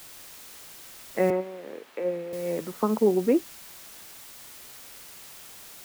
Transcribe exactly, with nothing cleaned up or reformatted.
é, é, do fã-clube.